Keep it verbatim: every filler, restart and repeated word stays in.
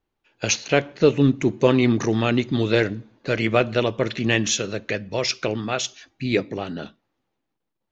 Es tracta d'un topònim romànic modern, derivat de la pertinença d'aquest bosc al mas Viaplana.